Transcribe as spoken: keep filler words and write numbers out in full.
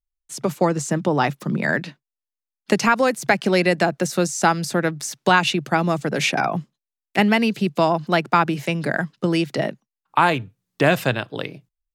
before The Simple Life premiered. The tabloids speculated that this was some sort of splashy promo for the show. And many people, like Bobby Finger, believed it. I definitely